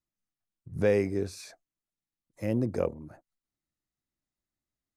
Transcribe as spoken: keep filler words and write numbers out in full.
Vegas, and the government